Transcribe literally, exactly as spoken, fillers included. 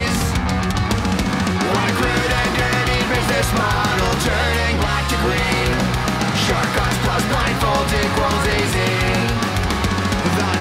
Wanna crude underneath business model, turning black to green. Shortcuts plus blindfolded quotes easy.